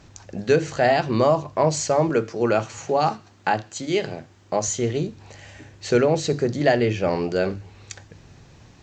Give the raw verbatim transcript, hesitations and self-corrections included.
Deux frères morts ensemble pour leur foi à Tyr, en Syrie, selon ce que dit la légende.